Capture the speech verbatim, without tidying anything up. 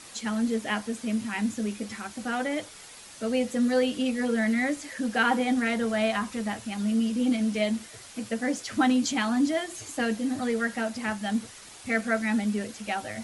challenges at the same time so we could talk about it. But we had some really eager learners who got in right away after that family meeting and did like the first twenty challenges. So it didn't really work out to have them pair program and do it together.